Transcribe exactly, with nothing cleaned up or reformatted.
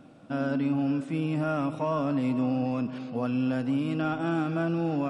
هم فيها خالدون والذين آمنوا